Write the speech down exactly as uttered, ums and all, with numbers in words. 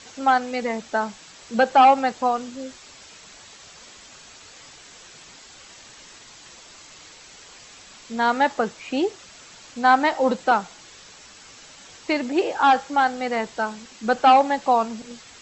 आसमान में रहता। बताओ मैं कौन हूँ? ना मैं पक्षी, ना मैं उड़ता, फिर भी आसमान में रहता। बताओ मैं कौन हूँ?